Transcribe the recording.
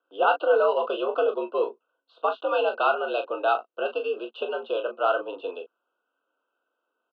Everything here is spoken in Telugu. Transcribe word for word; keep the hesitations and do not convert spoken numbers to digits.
యాత్రలో ఒక యువకుల గుంపు స్పష్టమైన కారణం లేకుండా ప్రతిదీ విచ్ఛిన్నం చేయడం ప్రారంభించింది.